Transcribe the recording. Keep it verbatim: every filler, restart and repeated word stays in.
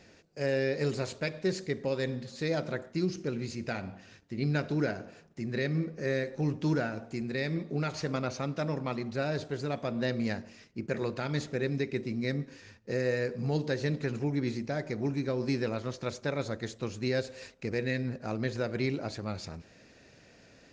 eh, els aspectes que poden ser atractius pel visitant. Tenim natura, tindrem eh, cultura, tindrem una Setmana Santa normalitzada després de la pandèmia i, per tant, esperem de que tinguem eh, molta gent que ens vulgui visitar, que vulgui gaudir de les nostres terres aquests dies que venen al mes d'abril a Setmana Santa.